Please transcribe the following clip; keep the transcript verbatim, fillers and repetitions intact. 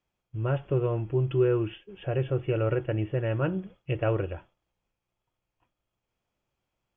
Mastodon puntu eus sare sozial horretan izena eman, eta aurrera.